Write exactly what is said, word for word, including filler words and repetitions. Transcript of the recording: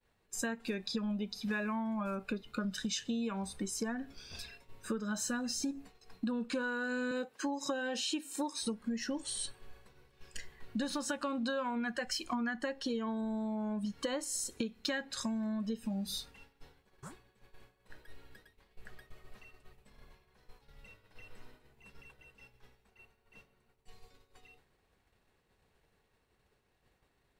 sacs qui ont d'équivalent euh, comme tricherie en spécial. Il faudra ça aussi. Donc euh, pour euh, Chiffours, donc Muchours, deux cent cinquante-deux en attaque, en attaque et en vitesse et quatre en défense.